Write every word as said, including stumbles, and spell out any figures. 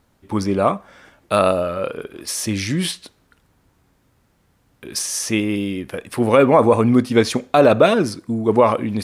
posé là, euh, c'est juste... c'est, il faut vraiment avoir une motivation à la base, ou avoir une